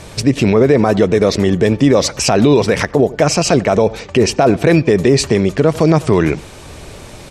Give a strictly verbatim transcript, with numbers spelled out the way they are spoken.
diecinueve de mayo de dos mil veintidós. Saludos de Jacobo Casa Salgado, que está al frente de este micrófono azul.